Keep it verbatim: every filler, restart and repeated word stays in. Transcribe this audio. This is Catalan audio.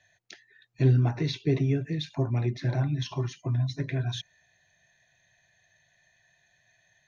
En el mateix període es formalitzaran les corresponents declaracions.